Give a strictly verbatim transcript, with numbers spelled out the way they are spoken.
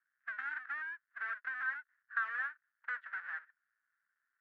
Birbhum, Bardhaman, Howrah, Cooch Behar.